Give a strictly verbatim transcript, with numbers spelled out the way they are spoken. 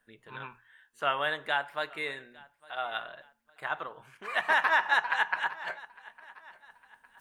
need to know. Mm. So I went and got fucking uh, Capital.